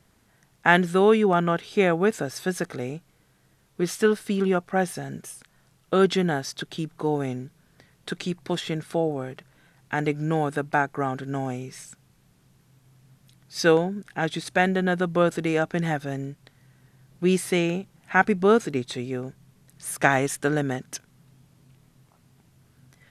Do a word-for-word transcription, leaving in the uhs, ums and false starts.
And though you are not here with us physically, we still feel your presence, urging us to keep going, to keep pushing forward, and ignore the background noise. So, as you spend another birthday up in heaven, we say, happy birthday to you. Sky is the limit.